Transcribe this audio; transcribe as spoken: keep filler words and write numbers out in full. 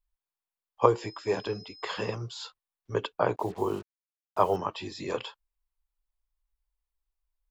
Häufig werden die Cremes mit Alkohol aromatisiert.